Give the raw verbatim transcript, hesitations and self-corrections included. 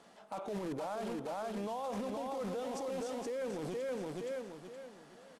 a comunidade, a comunidade nós não concordamos com esses termos, termos, termos.